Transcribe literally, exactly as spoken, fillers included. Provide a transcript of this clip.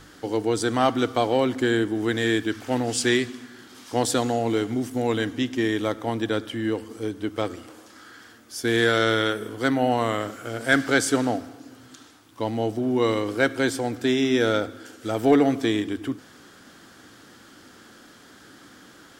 pour vos aimables paroles que vous venez de prononcer concernant le mouvement olympique et la candidature de Paris. C'est euh, vraiment euh, impressionnant comment vous euh, représentez euh, la volonté de tout.